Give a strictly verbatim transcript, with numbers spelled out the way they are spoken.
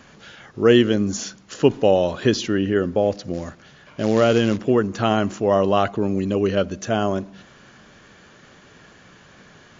Ravens football history here in Baltimore. And we're at an important time for our locker room. We know we have the talent.